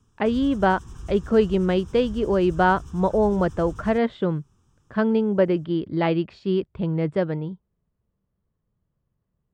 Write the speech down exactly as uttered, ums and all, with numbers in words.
ꯑꯏꯕ ꯑꯩꯈꯣꯏꯒꯤ ꯃꯩꯇꯩꯒꯤ ꯑꯣꯏꯕ ꯃꯑꯣꯡ ꯃꯇꯧ ꯈꯔ ꯁꯨꯝ ꯈꯪꯅꯤꯡꯕꯗꯒꯤ ꯂꯥꯏꯔꯤꯛꯁꯤ ꯊꯦꯡꯅꯖꯕꯅꯤ꯫